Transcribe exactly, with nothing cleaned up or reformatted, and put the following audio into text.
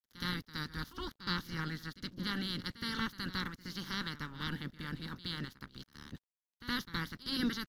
käyttäytyä suht asiallisesti ja niin, ettei lasten tarvitsisi hävetä vanhempiaan ihan pienestä pitäen. Täyspäiset ihmiset